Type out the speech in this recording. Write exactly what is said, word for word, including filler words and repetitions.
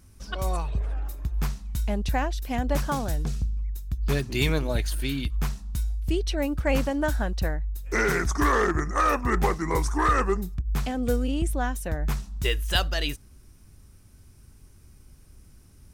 Oh. And Trash Panda Colin. That demon likes feet. Featuring Craven the Hunter. Hey, it's Craven! Everybody loves Craven! And Louise Lasser. Did somebody